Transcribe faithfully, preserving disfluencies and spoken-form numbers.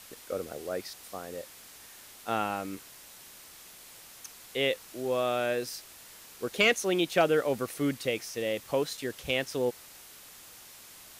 Go to my likes to find it. Um, it was, we're canceling each other over food takes today. Post your cancel